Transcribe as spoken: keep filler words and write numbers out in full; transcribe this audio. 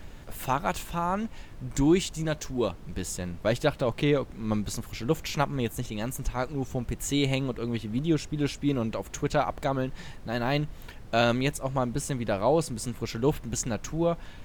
Fahrradfahren durch die Natur ein bisschen. Weil ich dachte, okay, mal ein bisschen frische Luft schnappen, jetzt nicht den ganzen Tag nur vorm P C hängen und irgendwelche Videospiele spielen und auf Twitter abgammeln. Nein, nein. Ähm, jetzt auch mal ein bisschen wieder raus, ein bisschen frische Luft, ein bisschen Natur.